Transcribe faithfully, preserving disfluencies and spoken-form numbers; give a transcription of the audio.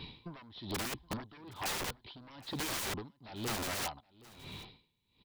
വംശജരിൽ മുതോൽ ഹൗഡ് ഹിമാചലി ഹൗഡും നല്ല ഇനങ്ങളാണ്.